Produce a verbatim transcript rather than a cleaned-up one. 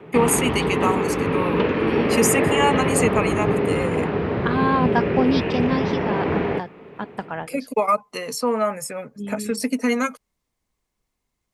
今日はついていけたんですけど、出席が何せ足りなくて。ああ、学校に行けない日があったあったからです結構あって、そうなんですよ。た出うん。席足りなく